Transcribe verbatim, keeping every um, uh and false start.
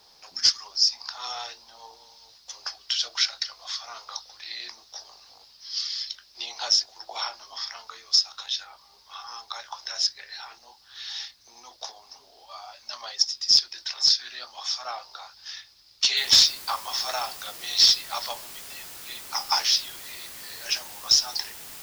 gucuruza inka n'ukuntu tuja gushakira amafaranga kure n'ukuntu n'inka zigurwa hano amafaranga yose akaja mu mahanga ariko ndasigaye hano n'ukuntu n'ama institution de transfert y'amafaranga kenshi amafaranga menshi ava mu minembwe aje aja mu masantre